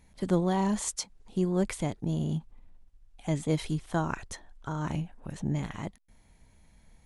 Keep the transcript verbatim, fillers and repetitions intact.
To the last, he looks at me as if he thought I was mad.